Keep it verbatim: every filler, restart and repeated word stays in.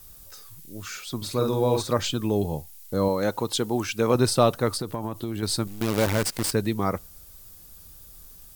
už jsem sledoval strašně dlouho. Jo, jako třeba už v devadesátkách se pamatuju, že jsem měl V H S ky s Eddie Murphy.